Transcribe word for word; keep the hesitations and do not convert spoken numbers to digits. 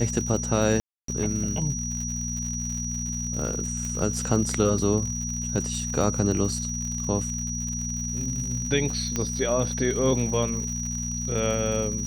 rechte Partei im, äh, als Kanzler, also hätte ich gar keine Lust drauf. Denkst du, dass die AfD irgendwann äh,